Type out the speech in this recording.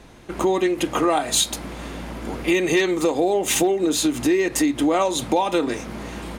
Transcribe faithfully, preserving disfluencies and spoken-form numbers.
according to Christ. For in him the whole fullness of deity dwells bodily,